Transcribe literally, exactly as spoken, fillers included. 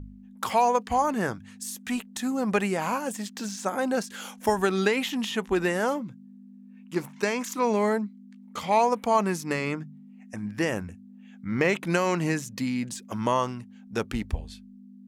Call upon Him. Speak to Him. But He has. He's designed us for a relationship with Him. Give thanks to the Lord. Call upon His name. And then make known His deeds among the peoples.